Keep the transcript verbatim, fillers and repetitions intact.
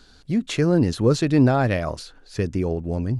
"You chillin' is wusser than night owls," said the old woman.